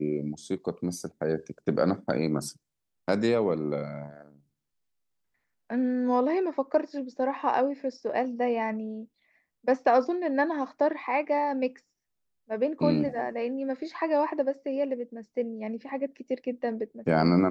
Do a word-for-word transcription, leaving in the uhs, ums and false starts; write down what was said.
موسيقى تمثل حياتك تبقى نوعها ايه مثلا؟ هادية ولا؟ أم، والله ما فكرتش بصراحة قوي في السؤال ده يعني. بس اظن ان انا هختار حاجة ميكس ما بين كل امم ده، لاني ما فيش حاجة واحدة بس هي اللي بتمثلني، يعني في حاجات كتير جدا يعني بتمثلني. انا